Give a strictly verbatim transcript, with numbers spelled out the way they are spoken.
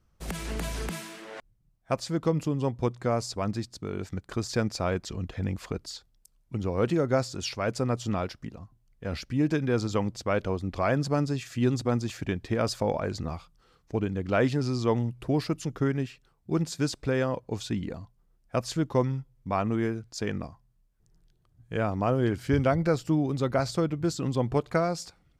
Herzlich willkommen zu unserem Podcast zweitausendzwölf mit Christian Zeitz und Henning Fritz. Unser heutiger Gast ist Schweizer Nationalspieler. Er spielte in der Saison zweitausenddreiundzwanzig vierundzwanzig für den T S V Eisenach, wurde in der gleichen Saison Torschützenkönig und Swiss Player of the Year. Herzlich willkommen, Manuel Zehnder. Ja, Manuel, vielen Dank, dass du unser Gast heute bist in unserem Podcast.